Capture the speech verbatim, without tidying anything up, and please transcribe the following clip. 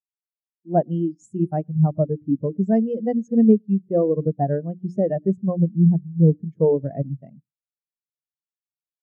let me see if I can help other people. Because, I mean, then it's going to make you feel a little bit better. And like you said, at this moment, you have no control over anything.